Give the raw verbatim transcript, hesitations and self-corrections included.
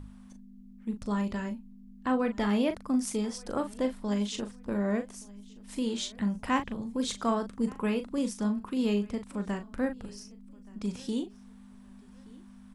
replied I. Our diet consists of the flesh of birds, fish, and cattle, which God with great wisdom created for that purpose. Did He?